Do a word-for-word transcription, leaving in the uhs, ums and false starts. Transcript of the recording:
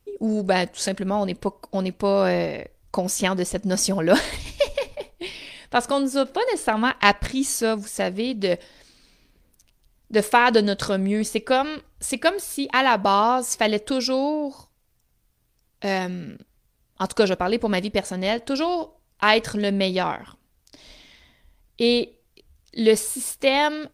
ou ben, tout simplement, on n'est pas, on n'est pas euh, conscient de cette notion-là. Parce qu'on ne nous a pas nécessairement appris ça, vous savez, de, de faire de notre mieux. C'est comme, c'est comme si, à la base, il fallait toujours, euh, en tout cas, je vais parler pour ma vie personnelle, toujours être le meilleur. Et le système